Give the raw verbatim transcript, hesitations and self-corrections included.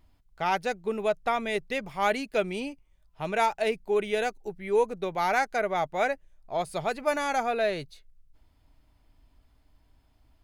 काजक गुणवत्तामे एते भारी कमी हमरा एहि कोरियरक उपयोग दोबारा करबा पर असहज बना रहल अछि।